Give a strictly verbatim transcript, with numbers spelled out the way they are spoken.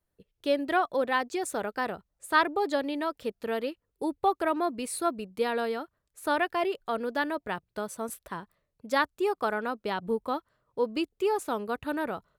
କେନ୍ଦ୍ର ଓ ରାଜ୍ୟ ସରକାର ସାର୍ବଜନୀନ କ୍ଷେତ୍ରରେ ଉପକ୍ରମ ବିଶ୍ୱବିଦ୍ୟାଳୟ, ସରକାରୀ ଅନୁଦାନ ପ୍ରାପ୍ତ ସଂସ୍ଥା, ଜାତୀୟକରଣ ବ୍ୟାଭୂକ ଓ ବିତ୍ତୀୟ ସଂଗଠନର